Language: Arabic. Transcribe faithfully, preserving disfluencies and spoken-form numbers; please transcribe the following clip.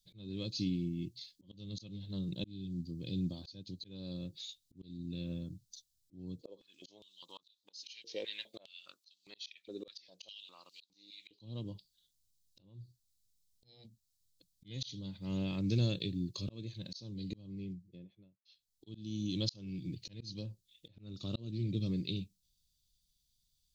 احنا دلوقتي بغض النظر ان احنا نقلل الانبعاثات وكده وال وطبقة الأوزون الموضوع ده، بس شايف يعني إن إحنا طب ماشي إحنا دلوقتي هنشغل العربيات دي بالكهرباء. تمام. مم. ماشي، ما احنا عندنا الكهرباء دي احنا اساسا بنجيبها منين؟ يعني احنا قول لي مثلا كنسبة، احنا الكهرباء دي بنجيبها من ايه؟